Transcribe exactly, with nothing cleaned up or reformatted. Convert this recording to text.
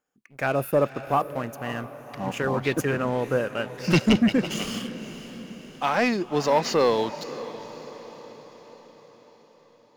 Gotta set up the plot points, man. I'm oh, sure we'll get to it in a little bit, but... I was also...